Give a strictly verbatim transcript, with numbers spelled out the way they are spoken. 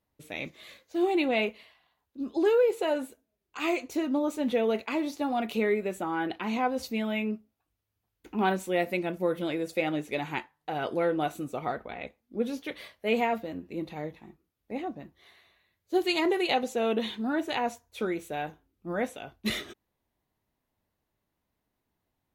Same. So anyway, Louis says I to Melissa and Joe, like, I just don't want to carry this on. I have this feeling, honestly, I think unfortunately this family's going to ha- uh, learn lessons the hard way, which is true. They have been the entire time. They have been. So at the end of the episode, Marissa asked Teresa, Marissa,